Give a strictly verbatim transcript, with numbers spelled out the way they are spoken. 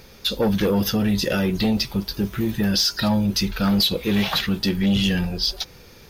of the authority are identical to the previous county council electoral divisions.